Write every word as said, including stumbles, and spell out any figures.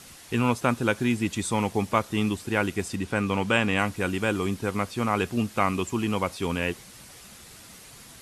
E nonostante la crisi ci sono comparti industriali che si difendono bene anche a livello internazionale puntando sull'innovazione